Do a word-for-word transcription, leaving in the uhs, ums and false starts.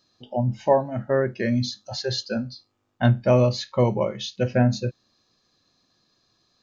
on former Hurricanes assistant and Dallas Cowboys defensive